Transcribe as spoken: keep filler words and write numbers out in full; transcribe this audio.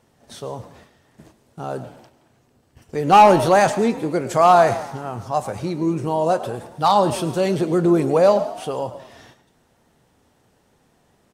So uh, we acknowledged last week we're going to try, uh, off of Hebrews and all that, to acknowledge some things that we're doing well. So